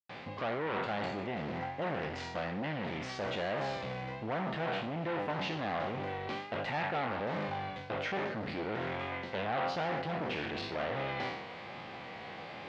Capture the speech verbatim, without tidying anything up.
Prioritize within Emirates by amenities such as one-touch window functionality, a tachometer, a trip computer, an outside temperature display,